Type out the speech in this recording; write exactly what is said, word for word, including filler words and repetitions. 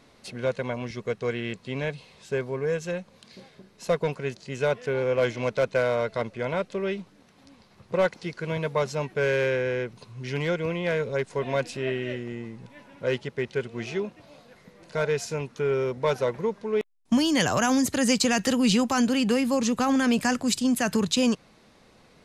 posibilitatea mai mulți jucătorii tineri să evolueze. S-a concretizat la jumătatea campionatului. Practic, noi ne bazăm pe juniorii unii ai formației a echipei Târgu Jiu, care sunt baza grupului. Mâine, la ora unsprezece, la Târgu Jiu, Pandurii doi vor juca un amical cu Știința Turceni.